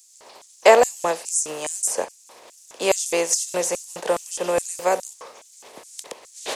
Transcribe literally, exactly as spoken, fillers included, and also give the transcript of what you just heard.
Ela é uma vizinhança e às vezes nos encontramos no elevador.